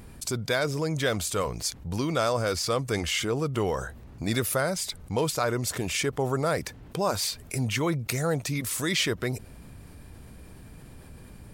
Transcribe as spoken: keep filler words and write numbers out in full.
To dazzling gemstones, Blue Nile has something she'll adore. Need it fast? Most items can ship overnight. Plus, enjoy guaranteed free shipping